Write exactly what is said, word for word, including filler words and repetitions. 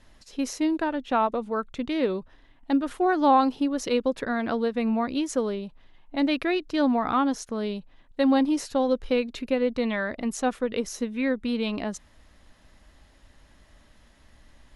He soon got a job of work to do, and before long he was able to earn a living more easily, and a great deal more honestly, than when he stole a pig to get a dinner and suffered a severe beating as